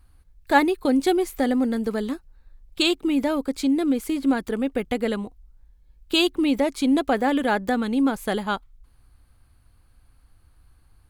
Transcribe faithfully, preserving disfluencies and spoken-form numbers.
కానీ కొంచెమే స్థలం ఉన్నందువల్ల కేక్ మీద ఒక చిన్న మెసేజ్ మాత్రమే పెట్టగలము. కేక్ మీద చిన్న పదాలు రాద్దామని మా సలహా.